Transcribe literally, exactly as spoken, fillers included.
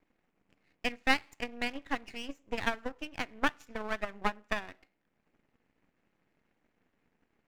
In fact, in many countries, they are looking at much lower than one-third.